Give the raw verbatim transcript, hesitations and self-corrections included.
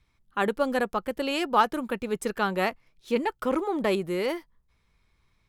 அடுப்பங்கர பக்கத்திலேயே பாத்ரூம் கட்டி வச்சிருக்காங்க, என்ன கருமம்டா இது.